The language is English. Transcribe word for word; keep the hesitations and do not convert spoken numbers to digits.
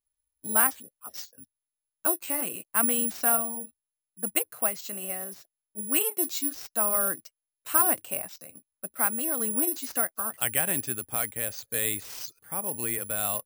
Life lessons. Okay. I mean, so the big question is, when did you start podcasting? But primarily, when did you start art? I got into the podcast space probably about